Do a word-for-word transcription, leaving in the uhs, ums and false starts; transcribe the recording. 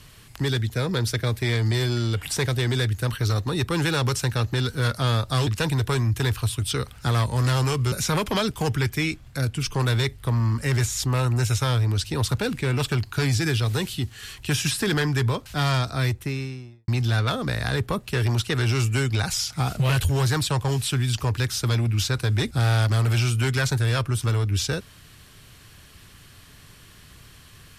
mille habitants, même cinquante et un mille, plus de cinquante et un mille habitants présentement. Il n'y a pas une ville en bas de cinquante mille euh, en, en habitants qui n'a pas une telle infrastructure. Alors, on en a... Ça va pas mal compléter euh, tout ce qu'on avait comme investissement nécessaire à Rimouski. On se rappelle que lorsque le Colisée des Jardins, qui, qui a suscité les mêmes débats, a, a été mis de l'avant, ben, à l'époque, Rimouski avait juste deux glaces. À, ouais. La troisième, si on compte celui du complexe Valois-Doucette à Bic, euh, ben, on avait juste deux glaces intérieures plus Valois-Doucette.